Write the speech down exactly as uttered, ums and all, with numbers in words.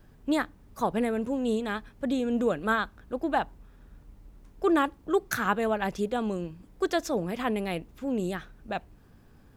เนี่ยขอภายในวันพรุ่งนี้นะพอดีมันด่วนมากแล้วกูแบบกูนัดลูกค้าไปวันอาทิตย์อะมึงกูจะส่งให้ทันยังไงพรุ่งนี้อะแบบ